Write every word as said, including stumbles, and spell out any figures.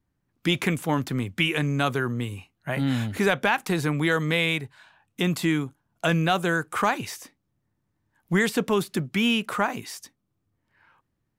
Be conformed to me. Be another me, right? Mm. Because at baptism, we are made into another Christ. We're supposed to be Christ.